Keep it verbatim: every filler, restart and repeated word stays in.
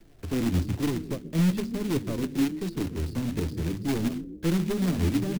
Per di sicurezza è necessario fare clic sul pulsante seleziona per aggiornare i dati